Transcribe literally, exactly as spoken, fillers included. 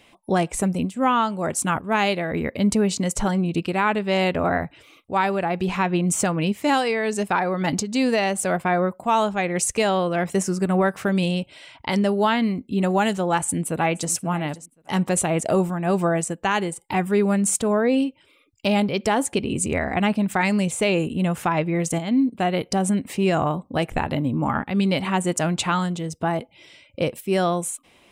like something's wrong or it's not right, or your intuition is telling you to get out of it, or why would I be having so many failures if I were meant to do this, or if I were qualified or skilled, or if this was going to work for me. And the one, you know, one of the lessons that I just want to emphasize over and over is that that is everyone's story. And it does get easier. And I can finally say, you know, five years in, that it doesn't feel like that anymore. I mean, it has its own challenges, but it feels